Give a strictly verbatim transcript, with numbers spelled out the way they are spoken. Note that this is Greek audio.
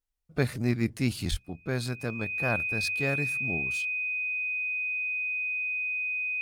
παιχνίδι τύχης που παίζεται με κάρτες και αριθμούς.